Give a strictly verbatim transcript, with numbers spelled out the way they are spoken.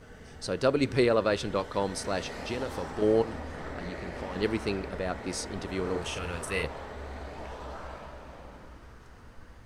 So W P elevation dot com slash Jennifer Bourne, and you can find everything about this interview and all the show notes there.